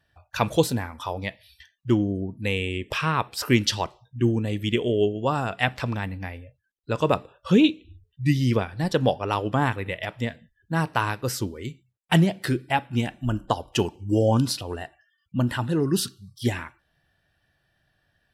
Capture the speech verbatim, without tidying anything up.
คำโฆษณาของเขาเนี่ยดูในภาพสกรีนช็อตดูในวิดีโอว่าแอปทำงานยังไงแล้วก็แบบเฮ้ยดีว่ะน่าจะเหมาะกับเรามากเลยเนี่ยแอปเนี้ยหน้าตาก็สวยอันเนี้ยคือแอปเนี้ยมันตอบโจทย์ wants เราแหละมันทำให้เรารู้สึกอยาก